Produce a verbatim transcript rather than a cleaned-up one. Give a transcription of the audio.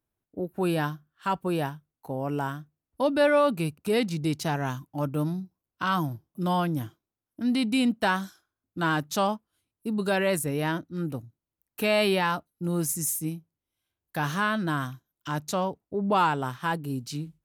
ụkwụ ya hapụ ya ka ọ laa. Obere oge ka ejidechara ọdụm ahụ n'ọnya, ndị dinta na-achọ ibugara eze ya ndụ kee ya n'osisi ka ha na-achọ ụgbọala ha ga-eji